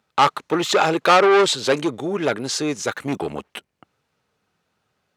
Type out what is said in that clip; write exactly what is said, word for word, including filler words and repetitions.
اکھ پُلسہٕ اہلکار اوس زنگہِ گوٗلۍ لگنہٕ سۭتۍ زخمی گوٚمُت۔